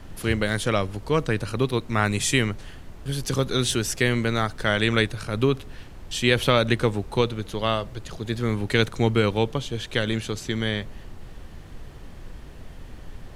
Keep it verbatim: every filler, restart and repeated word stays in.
מפריעים בעניין של האבוקות, ההתאחדות מענישים. אני חושב שצריך להיות איזשהו הסכם בין הקהלים להתאחדות, שיהיה אפשר להדליק אבוקות בצורה בטיחותית ומבוקרת כמו באירופה, שיש קהלים שעושים